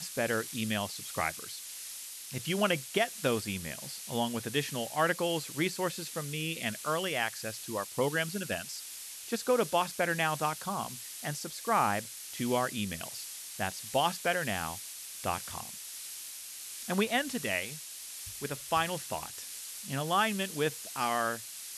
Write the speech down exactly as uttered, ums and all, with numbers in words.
Better email subscribers. If you want to get those emails, along with additional articles, resources from me, and early access to our programs and events, just go to boss better now dot com and subscribe to our emails. That's boss better now dot com. And we end today with a final thought in alignment with our